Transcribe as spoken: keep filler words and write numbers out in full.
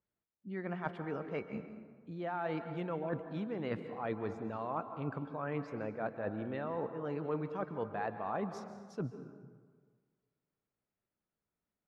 You're gonna have to relocate me. Yeah, you know what? Even if I was not in compliance and I got that email, like when we talk about bad vibes, it's a